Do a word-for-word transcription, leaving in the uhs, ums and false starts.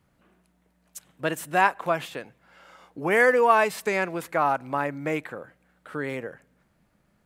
But it's that question. Where do I stand with God, my maker, creator?